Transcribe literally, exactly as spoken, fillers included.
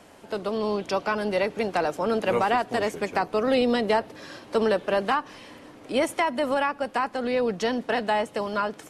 Domnul Ciocan în direct prin telefon. Întrebarea telespectatorului imediat, domnule Preda. Este adevărat că tatălui Eugen Preda este un alt